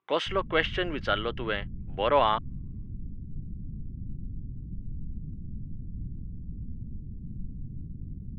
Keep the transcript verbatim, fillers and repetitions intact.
कसलो क्वेश्चन विचारलो तुवें, बरो आं?